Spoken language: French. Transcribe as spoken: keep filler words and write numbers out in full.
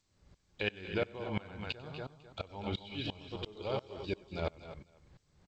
Elle est d'abord mannequin avant de suivre un photographe au Vietnam.